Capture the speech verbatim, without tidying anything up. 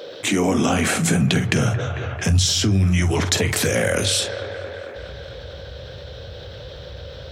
Your life, Vindicta, and soon you will take theirs.